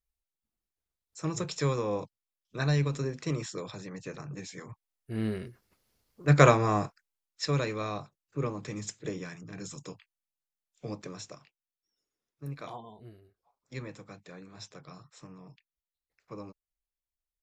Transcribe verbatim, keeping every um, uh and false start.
その時ちょうど習い事でテニスを始めてたんですよ。うん。だからまあ、将来はプロのテニスプレイヤーになるぞと思ってました。何かああ、うん。夢とかってありましたかその子供。